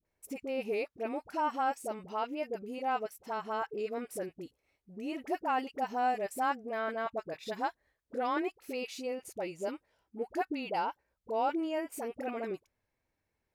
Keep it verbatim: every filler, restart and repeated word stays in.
स्थितेः प्रमुखाः सम्भाव्यगभीरावस्थाः एवं सन्ति दीर्घकालिकः रसाज्ञानापकर्षः, क्रानिक् फेशियल् स्पैजम्, मुखपीडा, कॉर्नियल् संक्रमणमिति।